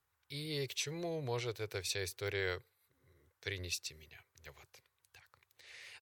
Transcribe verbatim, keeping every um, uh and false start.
И к чему может эта вся история принести меня. Вот так.